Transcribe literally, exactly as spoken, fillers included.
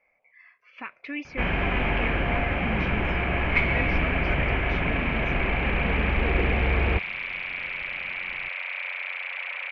Factory certified aircraft engines, personal protection inside.